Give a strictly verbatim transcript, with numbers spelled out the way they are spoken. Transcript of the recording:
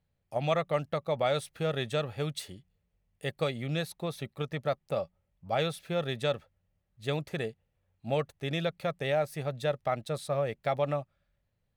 Amarkantak biosphere reserve ହେଉଛି ଏକ UNESCO ସ୍ୱୀକୃତିପ୍ରାପ୍ତ ବାୟୋସ୍ଫିୟର ରିଜର୍ଭ ଯେଉଁଥିରେ ମୋଟ ତିନିଲକ୍ଷ ତେୟାଅଶୀ ହଜାର ପାଞ୍ଚଶହ ଏକାବନ